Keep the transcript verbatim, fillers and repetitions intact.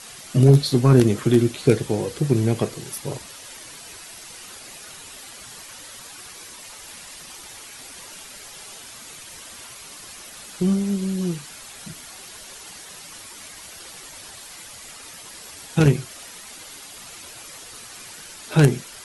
もう一度バレエに触れる機会とかは特になかったんですか？うーん。はい。はい。